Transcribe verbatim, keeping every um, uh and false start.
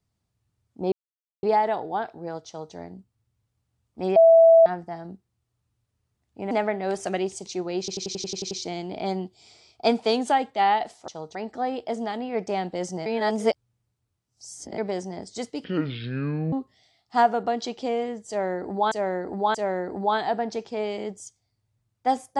Maybe I don't want real children. Maybe I don't have them. You know, never know somebody's situation and and things like that for children. Frankly, is none of your damn business. It's your business. Just because you have a bunch of kids or want or want or want a bunch of kids, that's